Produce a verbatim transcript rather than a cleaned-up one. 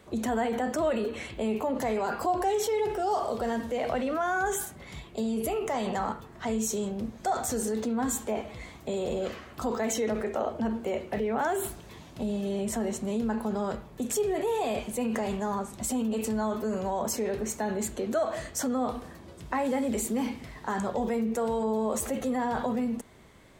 いただいた通り、えー、今回は公開収録を行っております。えー、前回の配信と続きまして、えー、公開収録となっております。えー、そうですね、今この一部で前回の先月の分を収録したんですけど、その間にですね、あのお弁当素敵なお弁当